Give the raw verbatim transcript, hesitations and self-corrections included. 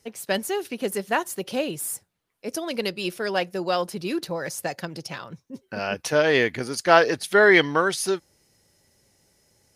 Expensive? Because if that's the case, it's only going to be for like the well-to-do tourists that come to town. I tell you, because it's got it's very immersive.